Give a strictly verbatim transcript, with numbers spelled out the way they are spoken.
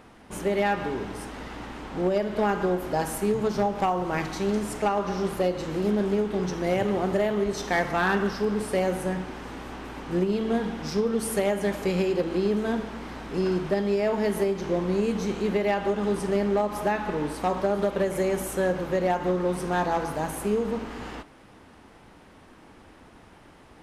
Os vereadores: Wellington Adolfo da Silva, João Paulo Martins, Cláudio José de Lima, Nilton de Melo, André Luiz de Carvalho, Júlio César Lima, Júlio César Ferreira Lima e Daniel Rezende Gomide e vereadora Rosilene Lopes da Cruz, faltando a presença do vereador Losimar Alves da Silva,